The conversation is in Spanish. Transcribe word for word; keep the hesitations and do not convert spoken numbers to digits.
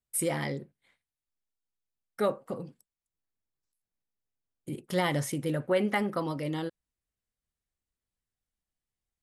Social. Co- co- claro, si te lo cuentan como que no.